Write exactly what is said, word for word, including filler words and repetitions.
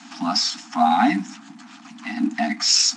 plus five, and x